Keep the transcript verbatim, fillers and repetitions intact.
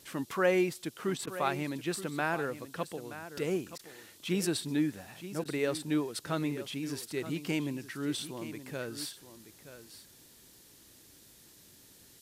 from praise to crucify him in just a matter of a couple of days. Jesus knew that. Nobody else knew it was coming, but Jesus did. He came into Jerusalem because